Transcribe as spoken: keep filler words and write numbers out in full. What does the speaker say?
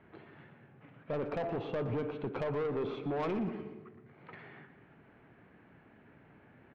Got a couple subjects to cover this morning.